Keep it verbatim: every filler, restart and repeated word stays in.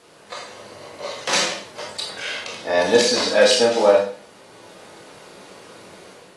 And this is as simple as